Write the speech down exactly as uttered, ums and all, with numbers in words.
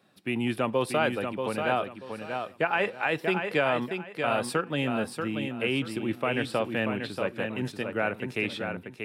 It's being used on both sides, like you pointed out. Like you pointed out. Yeah, I, I think, yeah, I, um, I think uh, certainly in the, uh, certainly the in the age that we find ourselves in, which is like that instant gratification.